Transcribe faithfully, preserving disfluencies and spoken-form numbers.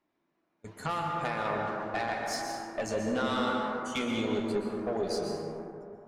The compound acts as a non-cumulative poison.